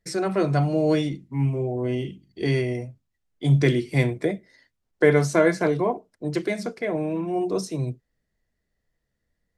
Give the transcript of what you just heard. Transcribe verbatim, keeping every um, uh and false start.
Es una pregunta muy, muy eh, inteligente, pero ¿sabes algo? Yo pienso que un mundo sin